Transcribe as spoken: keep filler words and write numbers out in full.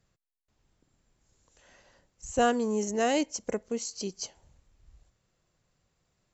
сами не знаете пропустить